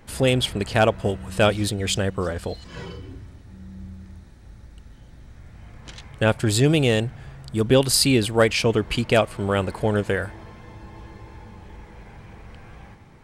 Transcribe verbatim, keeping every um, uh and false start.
flames from the catapult without using your sniper rifle. Now after zooming in, you'll be able to see his right shoulder peek out from around the corner there.